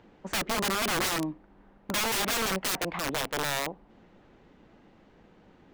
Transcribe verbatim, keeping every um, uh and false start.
สือพิมพ์วันนี้หรือยังรู้ไหมว่ามันกลายเป็นข่าวใหญ่ไปแล้ว